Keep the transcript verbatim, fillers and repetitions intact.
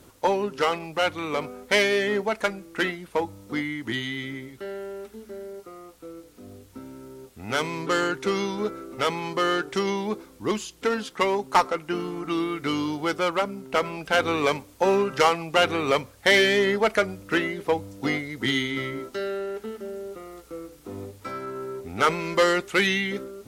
Old John Braddleham, hey, what country folk we be. Number two, number two, roosters crow cock-a-doodle-doo with a rum-tum-taddle-um. Old John Braddleham, hey, what country folk we be. Number three,